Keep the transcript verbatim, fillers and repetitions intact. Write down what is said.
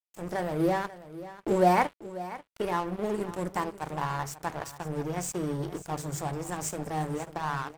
S'entregaria obert, obert, era molt important per les, per les famílies i, i pels usuaris del centre de dia que,